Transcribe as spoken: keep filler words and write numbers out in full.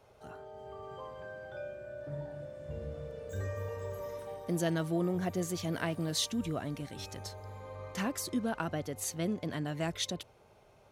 In seiner Wohnung hat er sich ein eigenes Studio eingerichtet. Tagsüber arbeitet Sven in einer Werkstatt